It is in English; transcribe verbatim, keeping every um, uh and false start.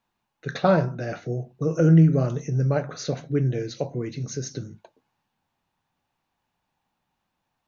The client, therefore, will only run in the Microsoft Windows operating system.